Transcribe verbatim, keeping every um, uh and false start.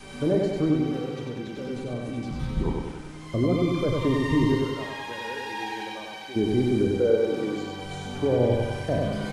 The next three words will be so southeast. A lucky question Peter to refer to his straw hat.